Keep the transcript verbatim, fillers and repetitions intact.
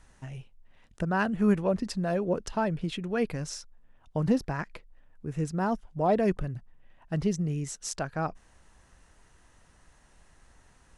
The man who had wanted to know what time he should wake us, on his back, with his mouth wide open and his knees stuck up.